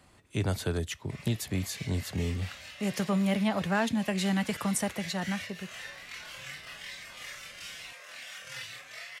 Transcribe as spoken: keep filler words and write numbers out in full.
i na CDčku. Nic víc, nic méně. Je to poměrně odvážné, takže na těch koncertech žádná chyba.